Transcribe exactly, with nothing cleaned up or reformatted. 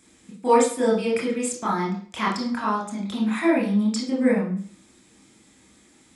Before Sylvia could respond, Captain Carlton came hurrying into the room.